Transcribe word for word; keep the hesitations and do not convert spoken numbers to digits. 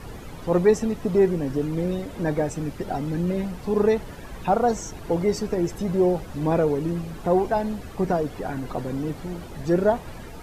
torbeesinitti deebina jennee nagaasinitti dhaamannee turre har'as ogeessota istiidiyoo mara waliin ta'uudhaan kutaa itti aanu qabanneetu jirra.